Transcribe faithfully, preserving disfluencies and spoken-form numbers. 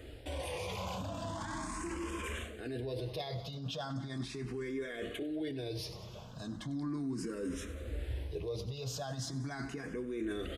And it was a tag team championship where you had two winners and two losers. It was B S Addison Black Cat the winner.